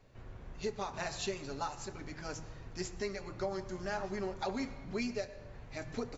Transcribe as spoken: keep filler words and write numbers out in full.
hip-hop has changed a lot simply because this thing that we're going through now, we don't, we, we that have put the